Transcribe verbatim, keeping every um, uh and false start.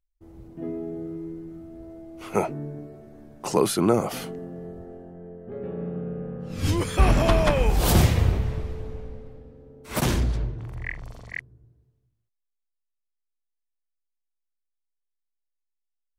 Huh. Close enough.